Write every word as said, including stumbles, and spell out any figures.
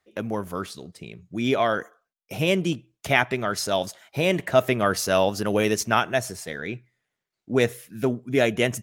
a more versatile team. We are handicapping ourselves, handcuffing ourselves in a way that's not necessary with the, the identity